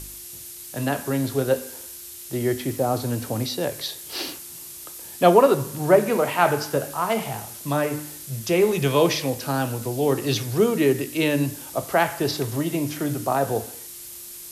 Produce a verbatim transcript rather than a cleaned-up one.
And that brings with it the year two thousand twenty-six. Now, one of the regular habits that I have, my daily devotional time with the Lord, is rooted in a practice of reading through the Bible